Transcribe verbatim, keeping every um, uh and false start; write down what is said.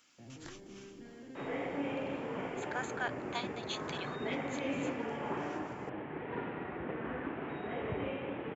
Сказка «Тайна четырех принцесс».